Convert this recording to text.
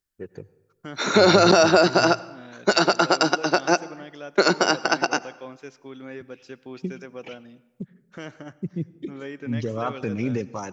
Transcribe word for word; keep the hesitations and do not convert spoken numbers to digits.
ये तो अच्छा मैं मतलब कहाँ से बना के लाते थे, मुझे पता नहीं पड़ता कौन से स्कूल में ये बच्चे पूछते थे, पता नहीं। वही तो नेक्स्ट जवाब लेवल तो नहीं रहता दे है। पा